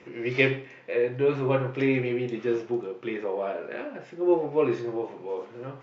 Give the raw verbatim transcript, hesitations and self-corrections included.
we can uh those who want to play maybe they just book a place or what ya Singapore football is Singapore football you know